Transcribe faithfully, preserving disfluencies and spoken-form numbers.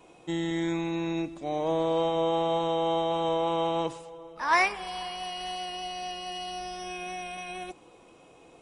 قاف